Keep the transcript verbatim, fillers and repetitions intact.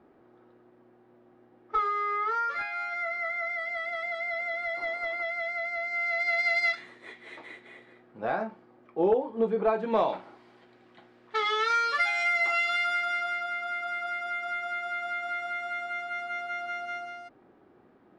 Né? Ou no vibrato de mão.